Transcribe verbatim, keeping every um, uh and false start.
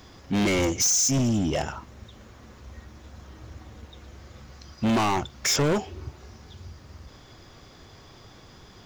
Mesia. Matlo